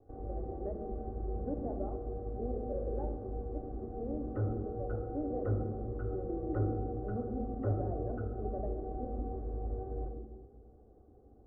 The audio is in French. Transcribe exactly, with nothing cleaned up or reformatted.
de tabac. Et euh, là, c'est expliqué que pendant des années, l'oubli du tabac et l'industrie du tabac s'est